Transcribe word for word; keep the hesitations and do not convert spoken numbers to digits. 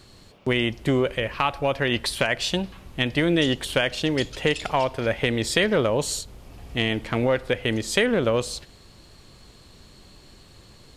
We do a hot water extraction, and during the extraction, we take out the hemicellulose and convert the hemicellulose